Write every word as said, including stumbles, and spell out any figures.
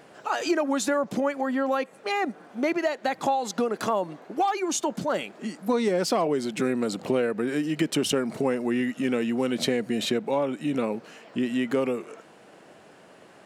Uh, you know, was there a point where you're like, man, maybe that, that call's going to come while you were still playing? Well, yeah, it's always a dream as a player, but you get to a certain point where you you know you win a championship, or you know you, you go to